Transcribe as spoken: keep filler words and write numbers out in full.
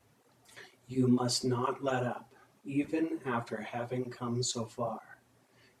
You must not let up, even after having come so far.